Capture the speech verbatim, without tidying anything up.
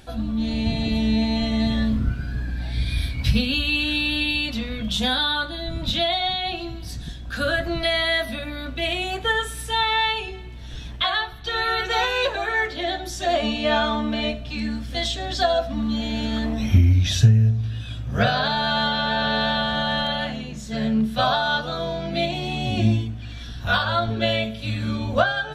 Peter, John, and James could never be the same after they heard him say, I'll make you fishers of men. He said, rise and follow me, I'll make you one.